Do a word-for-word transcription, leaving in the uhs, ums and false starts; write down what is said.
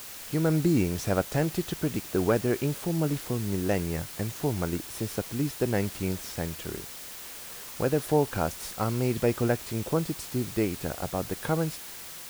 Human beings have attempted to predict the weather informally for millennia and formally since at least the nineteenth century. Weather forecasts are made by collecting quantitative data about the current